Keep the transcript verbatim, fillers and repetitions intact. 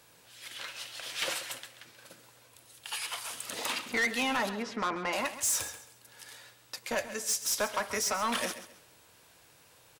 Here again, I use my mats to cut this stuff like this on.